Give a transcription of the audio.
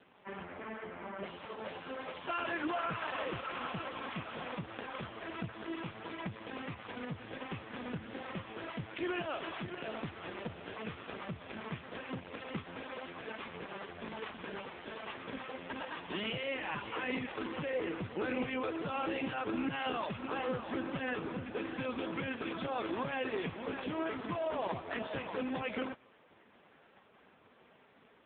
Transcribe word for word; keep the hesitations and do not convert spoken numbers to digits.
Keep it up. Yeah, I used to say when we were starting up now, I represent the Silver Busy Talk, ready to explore and shake the microphone.